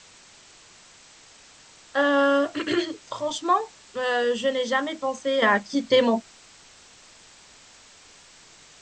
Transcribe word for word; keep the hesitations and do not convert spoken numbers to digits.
Euh, franchement, euh, je n'ai jamais pensé à quitter mon